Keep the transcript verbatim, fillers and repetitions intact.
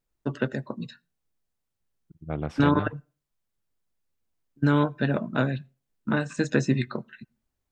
tu propia comida. La No, alacena. no, pero a ver, más específico.